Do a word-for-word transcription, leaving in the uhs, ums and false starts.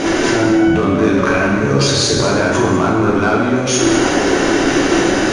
donde el cráneo se separa formando labios.